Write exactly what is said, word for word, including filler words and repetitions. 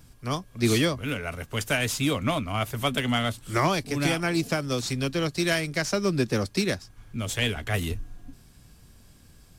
¿no? Digo yo. Bueno, la respuesta es sí o no, no hace falta que me hagas... No, es que una... estoy analizando, si no te los tiras en casa, ¿dónde te los tiras? No sé, en la calle.